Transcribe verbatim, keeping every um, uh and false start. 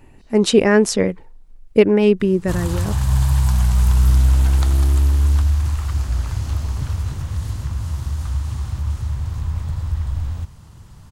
And she answered, "It may be that I will."